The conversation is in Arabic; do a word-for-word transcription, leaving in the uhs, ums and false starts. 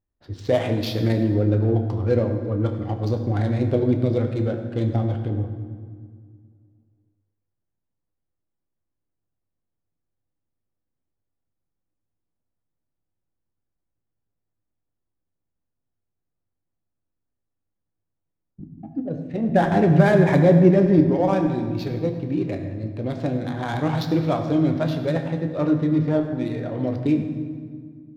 في الساحل الشمالي ولا جوه القاهرة ولا في محافظات معينة؟ انت وجهة نظرك ايه بقى كان انت عندك خبرة؟ بس انت عارف بقى الحاجات دي لازم يبيعوها ل- لشركات كبيرة. يعني انت مثلا هروح اشتري في العاصمة، ما ينفعش يبقى لك حتة ارض تبني فيها عمارتين.